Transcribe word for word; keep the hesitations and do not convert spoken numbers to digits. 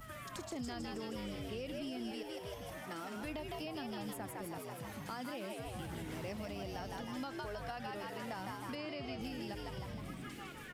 ಅಷ್ಟು ಚೆನ್ನಾಗಿರೋ air B N B ನಾವು ಬಿಡೋಕ್ಕೆ ನಂಗೆ ಮನಸ್ಸಾಗ್ತಿಲ್ಲ. ಆದರೆ ನೆರೆಹೊರೆ ಎಲ್ಲ ತುಂಬ ಕೊಳಕಾಗಿರೋದ್ರಿಂದ ಬೇರೆ ವಿಧಿ ಇಲ್ಲ.